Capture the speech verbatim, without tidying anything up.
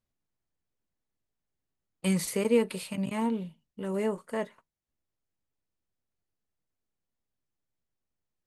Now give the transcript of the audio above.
En serio, qué genial. La voy a buscar.